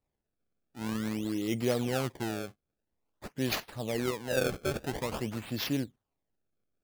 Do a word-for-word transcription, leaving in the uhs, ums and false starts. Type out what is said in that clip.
Et également que je puisse travailler, mais peut-être que c'est un peu difficile,